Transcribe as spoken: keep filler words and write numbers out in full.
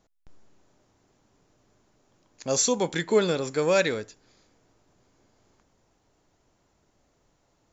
особо прикольно разговаривать